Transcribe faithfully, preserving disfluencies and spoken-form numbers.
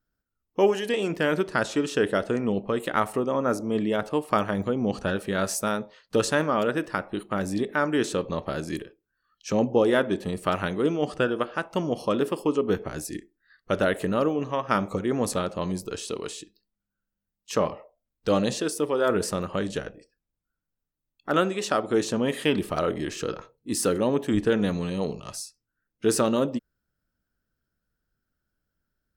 با وجود اینترنت و تشکیل شرکت‌های نوپایی که افراد آن از ملیت‌ها و فرهنگ‌های مختلفی هستند، داشتن مهارت تطبیق پذیری امری اجتناب ناپذیره. شما باید بتونید فرهنگ‌های مختلف و حتی مخالف خود را بپذیرید و در کنار اونها همکاری مساعدت‌آمیز داشته باشید. چهار. دانش استفاده از رسانه‌های جدید. الان دیگه شبکه‌های اجتماعی خیلی فراگیر شدن. اینستاگرام و توییتر نمونه اوناست. رسانه‌ها دی...